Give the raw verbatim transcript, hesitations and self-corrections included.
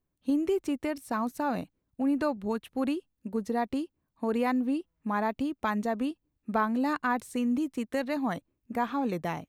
ᱦᱤᱱᱫᱤ ᱪᱤᱛᱟᱹᱨ ᱥᱟᱣ ᱥᱟᱣ ᱩᱱᱤᱫᱚ ᱵᱷᱳᱡᱽᱯᱩᱨᱤ, ᱜᱩᱡᱽᱨᱟᱴᱤ, ᱦᱚᱨᱤᱭᱟᱱᱵᱷᱤ, ᱢᱟᱨᱟᱴᱷᱤ, ᱯᱟᱧᱡᱟᱵᱤ, ᱵᱟᱝᱞᱟ ᱟᱨ ᱥᱤᱱᱫᱷᱤ ᱪᱤᱛᱟᱹᱨ ᱨᱮᱦᱚᱸᱭ ᱜᱟᱦᱟᱣ ᱞᱮᱫᱟᱭ ᱾